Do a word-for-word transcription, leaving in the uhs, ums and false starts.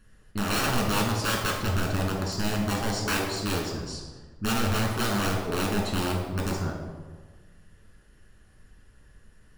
Iniziamo da una sette activity with the same buffer slave spaces. Then a half-round for equal to with a ten.